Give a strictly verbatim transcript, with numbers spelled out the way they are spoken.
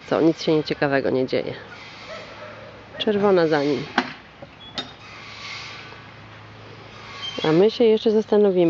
Co, nic się nieciekawego nie dzieje. Czerwona za nim. A my się jeszcze zastanowimy.